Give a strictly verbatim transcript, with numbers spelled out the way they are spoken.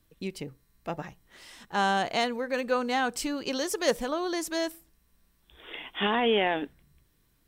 You too. Bye-bye. Uh, and we're going to go now to Elizabeth. Hello, Elizabeth. Hi. Uh,